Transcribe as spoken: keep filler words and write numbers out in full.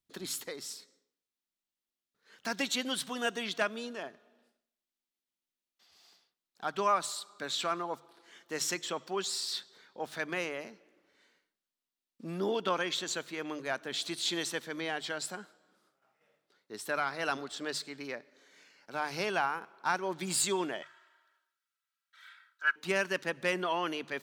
tristezi. Dar de ce nu-ți pui nădejdea mine? A doua persoană de sex opus, o femeie, nu dorește să fie mângâiată. Știți cine este femeia aceasta? Este Rahela, mulțumesc, Ilie. Rahela are o viziune. Îl pierde pe Ben-Oni, pe